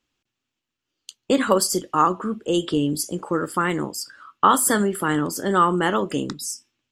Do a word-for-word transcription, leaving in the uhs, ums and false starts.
It hosted all Group A games and quarterfinals, all semifinals and all medal games.